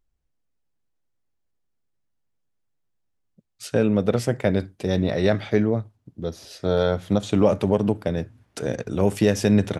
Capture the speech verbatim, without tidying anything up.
بس هي المدرسة كانت يعني أيام حلوة، بس آه، في نفس الوقت برضو كانت آه، اللي هو فيها سنة